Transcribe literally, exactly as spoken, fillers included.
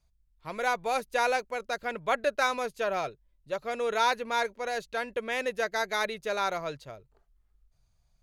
हमरा बस चालक पर तखन बड्ड तामस चढ़ल जखन ओ राजमार्ग पर स्टंटमैन जकाँ गाड़ी चला रहल छल।